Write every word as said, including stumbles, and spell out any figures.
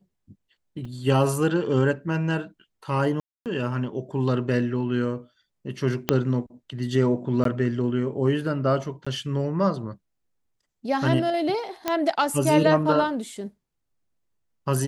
Yazları öğretmenler tayin oluyor ya, hani okulları belli oluyor. E, çocukların o gideceği okullar belli oluyor. O yüzden daha çok taşınma olmaz mı? Ya hem Hani öyle hem de askerler Haziran'da falan düşün.